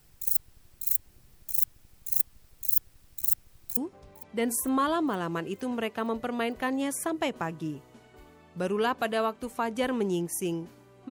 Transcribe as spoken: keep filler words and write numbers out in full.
Dan semalam-malaman itu mereka mempermainkannya sampai pagi. Barulah pada waktu fajar menyingsing,